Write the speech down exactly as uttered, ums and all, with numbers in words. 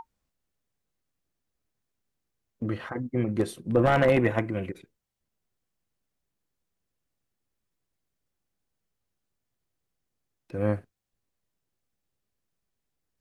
بيحجم الجسم بمعنى ايه بيحجم الجسم؟ تمام.